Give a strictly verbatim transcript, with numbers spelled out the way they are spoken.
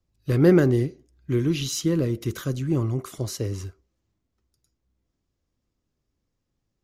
La même année, le logiciel a été traduit en langue française.